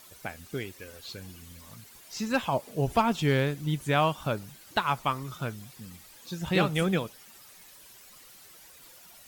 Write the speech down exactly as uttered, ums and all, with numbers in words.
反对的声音吗？其实好，我发觉你只要很大方，很、嗯、就是很有扭扭，